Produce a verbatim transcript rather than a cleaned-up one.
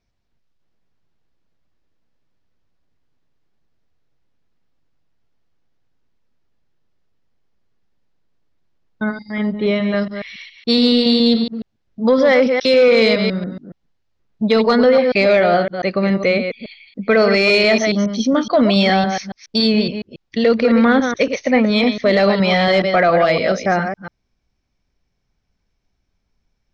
Ah, entiendo. Y vos sabés que mm, yo cuando viajé, ¿verdad? Te comenté, probé así muchísimas comidas y lo que más extrañé fue la comida de Paraguay. O sea,